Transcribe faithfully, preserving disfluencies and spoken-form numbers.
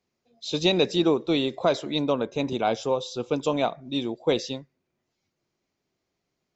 时间的记录对于快速运动的天体来说十分重要，例如彗星。